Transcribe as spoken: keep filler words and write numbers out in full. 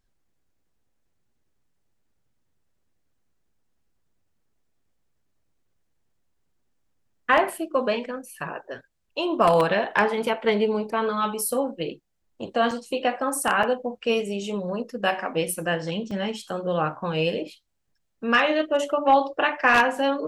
Aí eu fico bem cansada. Embora a gente aprende muito a não absorver. Então a gente fica cansada porque exige muito da cabeça da gente, né? Estando lá com eles. Mas depois que eu volto para casa, eu